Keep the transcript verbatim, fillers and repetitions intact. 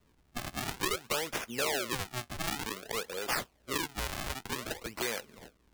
You don't know, as again.